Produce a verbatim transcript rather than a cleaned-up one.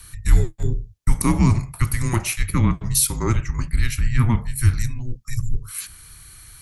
Eu, eu tava, eu tenho uma tia que ela é missionária de uma igreja e ela vive ali no Peru.